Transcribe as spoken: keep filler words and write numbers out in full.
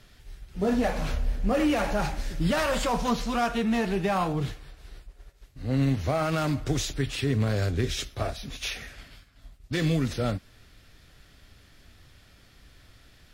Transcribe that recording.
Măriata, Măriata, iarăși au fost furate merle de aur. În van am pus pe cei mai aleși pasnici. De mulți ani.